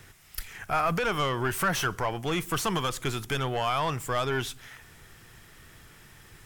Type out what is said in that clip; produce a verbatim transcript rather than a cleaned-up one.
Uh, a bit of a refresher probably for some of us because it's been a while, and for others